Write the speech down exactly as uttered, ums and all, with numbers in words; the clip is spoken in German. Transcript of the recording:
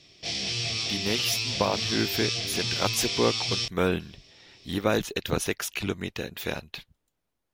Die nächsten Bahnhöfe sind Ratzeburg und Mölln, jeweils etwa sechs Kilometer entfernt.